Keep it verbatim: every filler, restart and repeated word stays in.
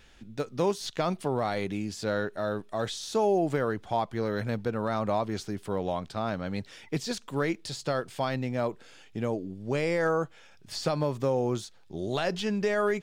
Th- those skunk varieties are, are are so very popular and have been around obviously for a long time. I mean, it's just great to start finding out, you know, where some of those legendary